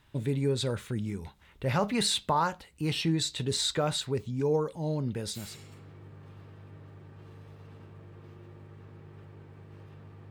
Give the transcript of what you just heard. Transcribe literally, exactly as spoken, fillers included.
videos are for you, to help you spot issues to discuss with your own business.